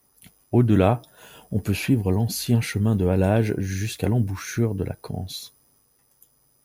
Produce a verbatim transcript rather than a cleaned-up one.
Au-delà, on peut suivre l'ancien chemin de halage jusqu'à l'embouchure de la Cance.